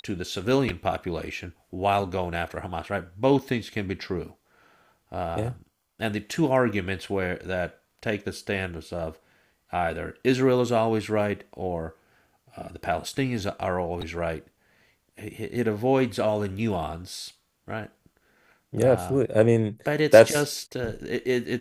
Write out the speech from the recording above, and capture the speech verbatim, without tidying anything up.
to the civilian population while going after Hamas, right? Both things can be true. Uh, yeah. And the two arguments where that take the stance of either Israel is always right or uh, the Palestinians are always right, it, it avoids all the nuance, right? Yeah, absolutely. Uh, I mean, but it's that's... just uh, it, it